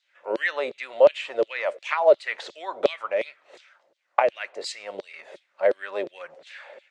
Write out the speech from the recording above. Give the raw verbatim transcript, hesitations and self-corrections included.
really do much in the way of politics or governing, I'd like to see him leave. I really would.